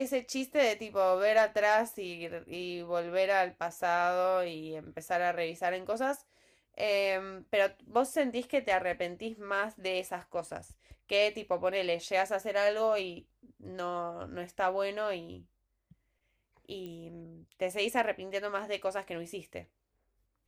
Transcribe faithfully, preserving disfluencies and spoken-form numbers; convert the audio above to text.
ese chiste de tipo ver atrás y, y volver al pasado y empezar a revisar en cosas. Eh, pero vos sentís que te arrepentís más de esas cosas. Que tipo, ponele, llegas a hacer algo y no, no está bueno y, y te seguís arrepintiendo más de cosas que no hiciste.